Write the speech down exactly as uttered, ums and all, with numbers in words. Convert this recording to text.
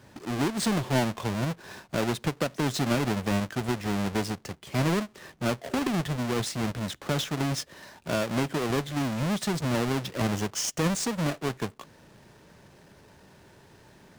lives in Hong Kong, uh, was picked up Thursday night in Vancouver during a visit to Canada. Now, according to the R C M P's press release, uh, Maker allegedly used his knowledge and his extensive network of